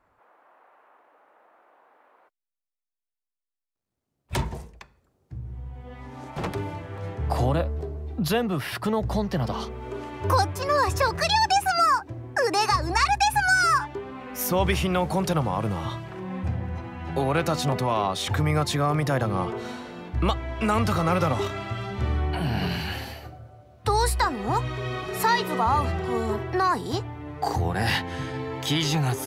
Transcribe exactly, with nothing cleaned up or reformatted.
これ全部服のコンテナだ。こっちのは食料ですもん。腕がうなるですもん。装備品のコンテナもあるな。俺たちのとは仕組みが違うみたいだが、ま、なんとかなるだろう。どうしたの？サイズが合う服ない？これ生地が